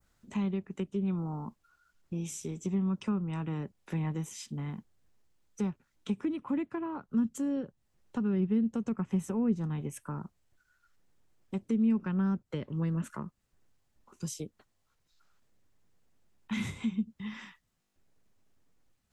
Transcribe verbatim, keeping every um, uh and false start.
体力的にもいいし、自分も興味ある分野ですしね。じゃあ逆にこれから夏多分イベントとかフェス多いじゃないですか。やってみようかなって思いますか、今年？